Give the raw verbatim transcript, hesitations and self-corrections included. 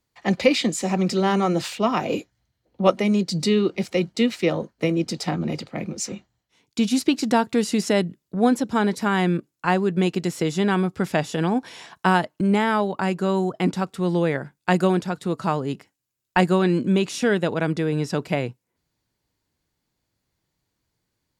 And patients are having to learn on the fly what they need to do if they do feel they need to terminate a pregnancy. Did you speak to doctors who said, once upon a time, I would make a decision, I'm a professional. Uh, now I go and talk to a lawyer. I go and talk to a colleague. I go and make sure that what I'm doing is okay.